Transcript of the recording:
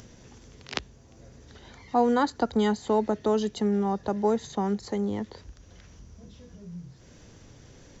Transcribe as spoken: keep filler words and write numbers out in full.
а у нас так не особо тоже темно тобой солнца нет